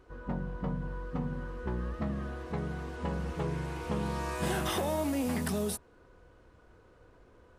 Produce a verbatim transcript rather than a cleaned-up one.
Hold me close.